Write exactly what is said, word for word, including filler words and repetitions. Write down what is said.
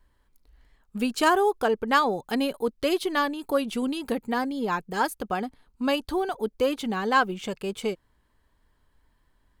વિચારો, કલ્પનાઓ અને ઉત્તેજનાની કોઈ જૂની ઘટનાની યાદદાસ્ત પણ મૈથુન ઉત્તેજના લાવી શકે છે.